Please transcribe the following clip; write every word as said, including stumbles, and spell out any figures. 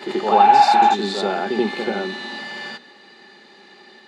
glass, which is, uh, I think, um,